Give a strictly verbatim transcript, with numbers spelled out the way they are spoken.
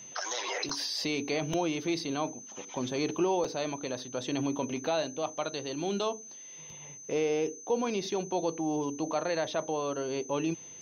Sí, que es muy difícil, ¿no? Conseguir clubes, sabemos que la situación es muy complicada en todas partes del mundo. Eh, ¿Cómo inició un poco tu, tu carrera ya por eh, Olimpia?